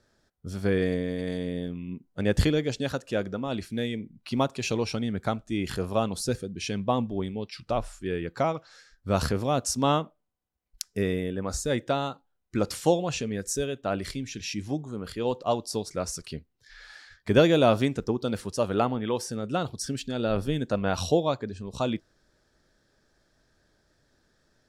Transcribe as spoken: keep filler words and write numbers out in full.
ואני אתחיל רגע שנייה אחת כהקדמה. לפני כמעט כשלוש שנים הקמתי חברה נוספת בשם במבו עם עוד שותף יקר, והחברה עצמה למעשה הייתה פלטפורמה שמייצרת תהליכים של שיווק ומחירות אאוטסורס לעסקים. כדי רגע להבין את הטעות הנפוצה ולמה אני לא עושה נדל"ן, אנחנו צריכים שנייה להבין את המאחורה כדי שנוכל